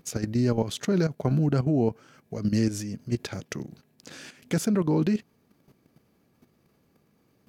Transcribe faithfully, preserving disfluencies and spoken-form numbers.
saidia wa Australia kwa muda huo wa miezi mitatu. Cassandra Goldie,